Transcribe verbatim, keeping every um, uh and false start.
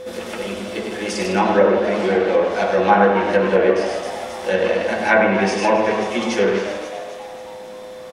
decrease in number of fingers or abnormality in terms of its uh, having this morphic feature